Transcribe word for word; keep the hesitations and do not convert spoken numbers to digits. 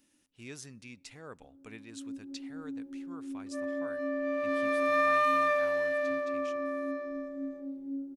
He is indeed terrible, but it is with a terror that purifies the heart and keeps the life in the hour of temptation.